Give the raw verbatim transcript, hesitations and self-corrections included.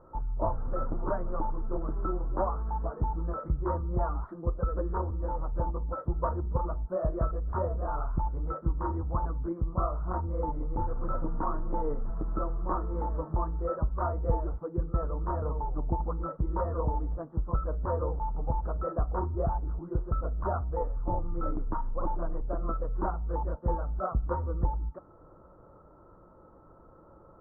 Este sureño fui todo en su rock. Parece una epidemia, chingo de peluñas, rapeando por su barrio y por la feria de cheddar. And if you really wanna be my honey, you need to bring some money, some money. From Monday to Friday, yo soy el mero mero, no ocupo ni un filero, mis ganchos son certeros, como Oscar de la Hoya y Julio César Chávez, homie. Pues la neta no te claves, ya te la sabes, soy mexicano.